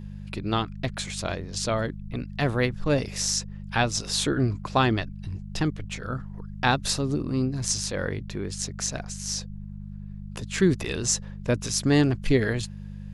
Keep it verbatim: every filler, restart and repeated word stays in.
You could not exercise art in every place, as a certain climate and temperature were absolutely necessary to its success. The truth is that this man appears